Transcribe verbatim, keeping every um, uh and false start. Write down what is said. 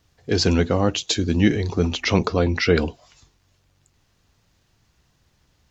is in regard to the New England Trunkline Trail.